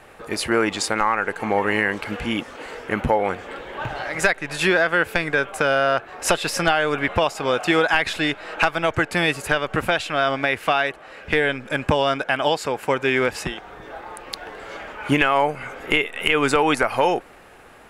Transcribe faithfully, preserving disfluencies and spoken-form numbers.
It's really just an honor to come over here and compete in Poland. Exactly. Did you ever think that uh, such a scenario would be possible, that you would actually have an opportunity to have a professional M M A fight here in, in Poland and also for the U F C? You know, it, it was always a hope.